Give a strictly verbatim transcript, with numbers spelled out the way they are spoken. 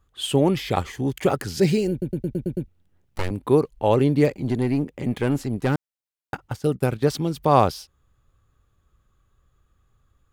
سون شاہ شوٗت چُھ اکھ ذہین تٔمۍ کوٚر آل انڈیا انجینئرنگ انٹرنس امتحان اصل درجس منز پاس۔